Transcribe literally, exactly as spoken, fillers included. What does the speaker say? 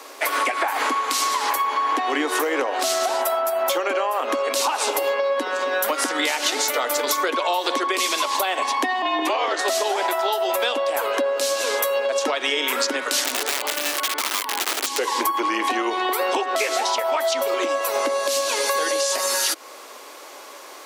Get back. What are you afraid of? Turn it on. Impossible. Once the reaction starts, it'll spread to all the turbinium in the planet. Mars will go into global meltdown. That's why the aliens never turn it on. Expect me to believe you? Who gives a shit what you believe? thirty seconds.